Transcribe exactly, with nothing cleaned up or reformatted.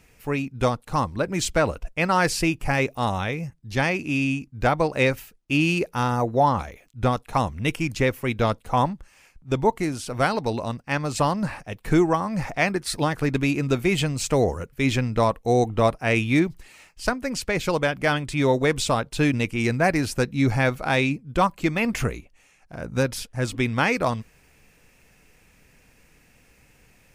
free dot com. Let me spell it. N I C K I J E F F E R Y dot com. nicky jeffrey dot com. The book is available on Amazon, at Koorong, and it's likely to be in the Vision store at vision dot org dot a u. Something special about going to your website too, Nicky, and that is that you have a documentary uh, that has been made on